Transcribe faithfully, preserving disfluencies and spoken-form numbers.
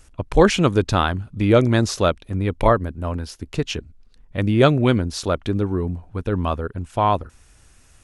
A portion of the time, the young men slept in the apartment known as the kitchen, and the young women slept in the room with their mother and father.